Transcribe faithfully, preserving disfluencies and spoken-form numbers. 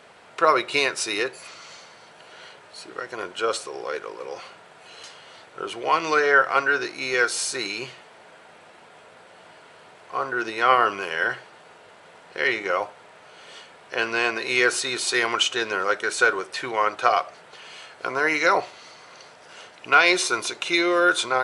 Probably can't see it. See if I can adjust the light a little. There's one layer under the E S C, under the arm there. There you go. And then the E S C is sandwiched in there, like I said, with two on top. And there you go. Nice and secure. It's not